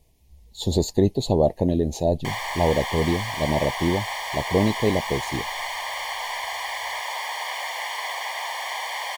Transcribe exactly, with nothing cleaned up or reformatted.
Sus escritos abarcan el ensayo, la oratoria, la narrativa, la crónica y la poesía.